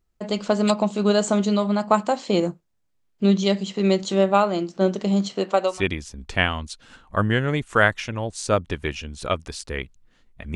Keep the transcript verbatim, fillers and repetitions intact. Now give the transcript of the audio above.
Vai ter que fazer uma configuração de novo na quarta-feira, no dia que o experimento estiver valendo, tanto que a gente preparou uma... Cities and towns are merely fractional subdivisions of the state.